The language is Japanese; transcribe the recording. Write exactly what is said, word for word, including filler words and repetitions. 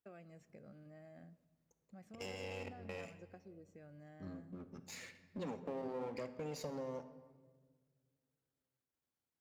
はいいんですけどね。まあ、そういうのは難しいですよね。うんうんうん、でもこう逆にその